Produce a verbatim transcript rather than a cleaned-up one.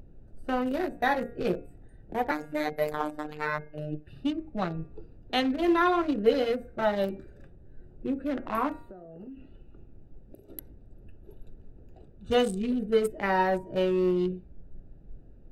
So yes, that is it. Like I said, they also have a pink one. And then not only this, like, you can also just use this as a